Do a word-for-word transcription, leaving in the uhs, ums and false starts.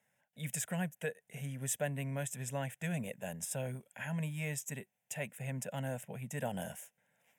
You've described that he was spending most of his life doing it then, so how many years did it take for him to unearth what he did unearth?